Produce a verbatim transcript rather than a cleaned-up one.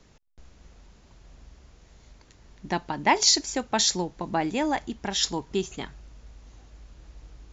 да подальше все пошло поболело и прошло песня